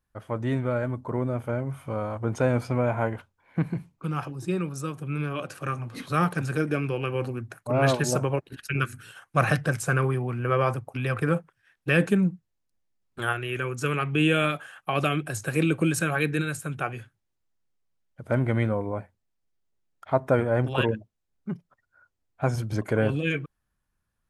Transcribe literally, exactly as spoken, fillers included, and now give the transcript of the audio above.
فاضيين بقى ايام الكورونا فاهم، فبنسأل نفسنا بقى اي حاجه. كنا محبوسين وبالظبط بنملى وقت فراغنا، بس بصراحه كان ذكريات جامده والله برضه جدا. اه كناش لسه بقى والله. برضه وصلنا في مرحله ثالث ثانوي واللي ما بعد الكليه وكده. لكن يعني لو اتزمن بيا اقعد أعمل- استغل كل سنه الحاجات دي ان انا استمتع بيها. كانت ايام جميله والله، حتى ايام والله كورونا حاسس بذكريات. والله